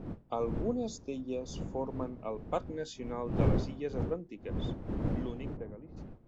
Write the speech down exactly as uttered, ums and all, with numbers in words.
Algunes d'elles formen el Parc Nacional de les Illes Atlàntiques, l'únic de Galícia.